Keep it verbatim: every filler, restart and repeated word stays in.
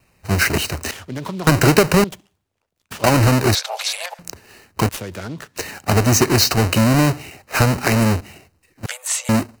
schlechter. Und dann kommt noch ein dritter Punkt. Frauen haben Östrogene, Gott sei Dank, aber diese Östrogene haben einen, wenn sie